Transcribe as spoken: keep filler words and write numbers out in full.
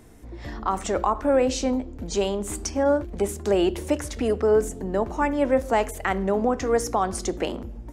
After operation, Jane still displayed fixed pupils, no corneal reflex, and no motor response to pain.